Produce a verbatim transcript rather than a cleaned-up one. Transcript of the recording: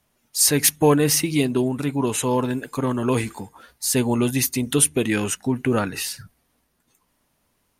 Se expone siguiendo un riguroso orden cronológico, según los distintos períodos culturales.